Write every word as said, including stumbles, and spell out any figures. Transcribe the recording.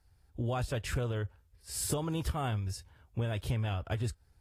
watched that trailer so many times when I came out. I just